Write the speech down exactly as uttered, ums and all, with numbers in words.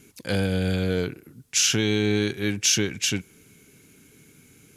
E, czy, czy, czy